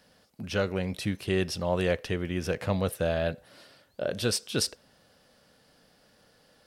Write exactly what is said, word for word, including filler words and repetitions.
juggling two kids and all the activities that come with that. Uh, just, just